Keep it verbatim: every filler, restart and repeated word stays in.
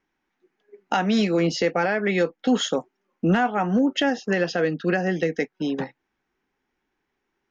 Amigo inseparable y obtuso, narra muchas de las aventuras del detective.